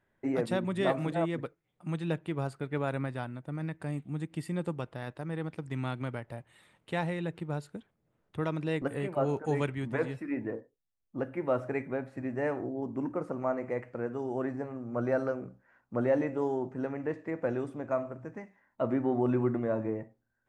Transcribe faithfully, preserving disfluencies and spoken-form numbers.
ये अच्छा, अभी मुझे नाम सुना मुझे है ये आपने? ब, मुझे लक्की भास्कर के बारे में जानना था। मैंने कहीं, मुझे किसी ने तो बताया था, मेरे मतलब दिमाग में बैठा है। क्या है ये लक्की भास्कर? थोड़ा मतलब एक लक्की एक वो भास्कर एक ओवरव्यू वेब दीजिए। सीरीज है। लक्की भास्कर एक वेब सीरीज है। वो दुलकर सलमान एक एक्टर है जो ओरिजिनल मलयालम मलयाली जो फिल्म इंडस्ट्री है पहले उसमें काम करते थे। अभी वो बॉलीवुड में आ गए हैं।